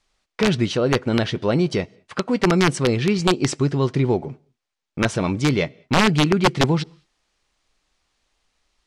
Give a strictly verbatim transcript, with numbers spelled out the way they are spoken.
Каждый человек на нашей планете в какой-то момент своей жизни испытывал тревогу. На самом деле, многие люди тревожат